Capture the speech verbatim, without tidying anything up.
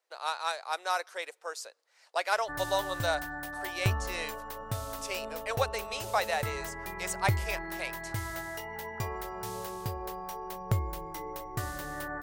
I, I, I'm not a creative person. Like, I don't belong on the creative team. And what they mean by that is, is I can't paint.